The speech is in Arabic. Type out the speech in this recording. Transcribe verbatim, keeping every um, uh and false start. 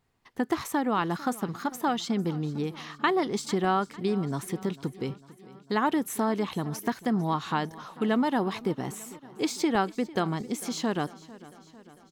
تتحصلوا على خصم خمسة وعشرين بالمية على الاشتراك بمنصة الطبي. العرض صالح لمستخدم واحد ولمرة واحدة بس. اشتراك بيتضمن استشارات